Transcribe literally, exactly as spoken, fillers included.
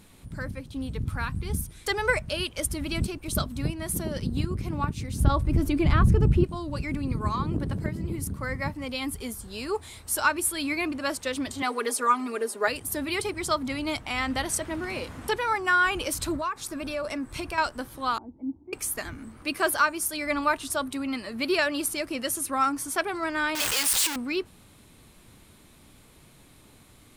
perfect, you need to practice. Step number eight is to videotape yourself doing this so that you can watch yourself, because you can ask other people what you're doing wrong, but the person who's choreographing the dance is you. So obviously you're going to be the best judgment to know what is wrong and what is right. So videotape yourself doing it, and that is step number eight. Step number nine is to watch the video and pick out the flaws and fix them, because obviously you're going to watch yourself doing it in the video and you see, okay, this is wrong. So step number nine is to repeat